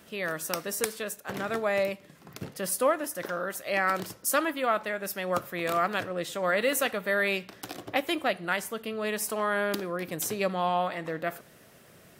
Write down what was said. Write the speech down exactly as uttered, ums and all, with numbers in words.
here. So this is just another way to store the stickers, and some of you out there, this may work for you. I'm not really sure. It is like a very, I think, like nice looking way to store them, where you can see them all, and they're definitely